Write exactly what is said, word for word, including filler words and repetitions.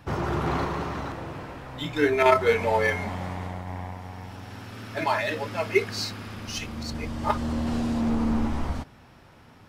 Niegelnagelneuem M A N unterwegs. Schickes Ding, ne?